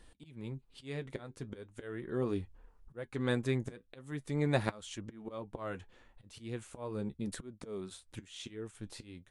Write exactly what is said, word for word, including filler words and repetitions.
evening, he had gone to bed very early, recommending that everything in the house should be well barred, and he had fallen into a doze through sheer fatigue.